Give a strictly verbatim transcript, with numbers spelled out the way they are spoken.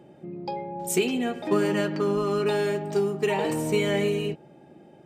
Si no fuera por tu gracia y